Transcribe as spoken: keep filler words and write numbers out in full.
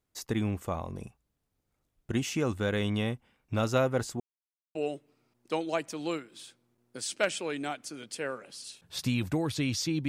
triumfálny. Prišiel verejne na záver svojho don't like to lose, especially not to the terrorists. Steve Dorsey, C B